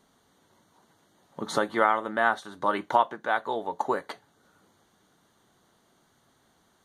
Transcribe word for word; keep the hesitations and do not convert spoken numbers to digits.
Looks like you're out of the Masters, buddy. Pop it back over, quick.